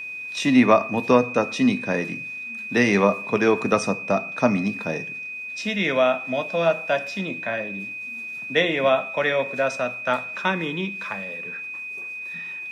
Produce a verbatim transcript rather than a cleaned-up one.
地理は元あった地に帰り、霊はこれをくださった神に帰る。地理は元あった地に帰り、霊はこれをくださった神に帰る。